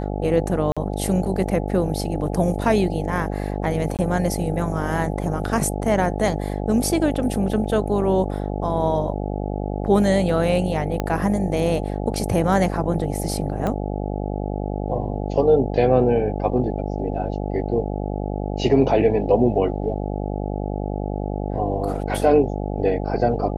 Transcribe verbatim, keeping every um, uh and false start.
예를 들어 중국의 대표 음식이 뭐 동파육이나 아니면 대만에서 유명한 대만 카스테라 등 음식을 좀 중점적으로 어, 보는 여행이 아닐까 하는데 혹시 대만에 가본 적 있으신가요? 어, 저는 대만을 가본 적이 없습니다. 아쉽게도 지금 가려면 너무 멀고요. 어, 그렇죠. 가장, 네, 가장 가까운